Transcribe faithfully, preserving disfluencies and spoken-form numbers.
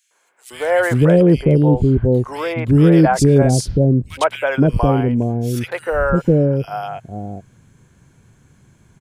Very, Very friendly, friendly people, people. Great, great, great accents, accents, much better, much than, better mine. than mine. Thicker, Thicker uh, uh,